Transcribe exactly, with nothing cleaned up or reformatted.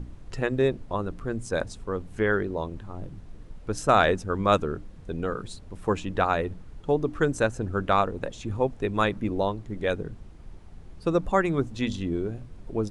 attendant on the princess for a very long time. Besides, her mother, the nurse, before she died, told the princess and her daughter that she hoped they might be long together. So the parting with Jijiu was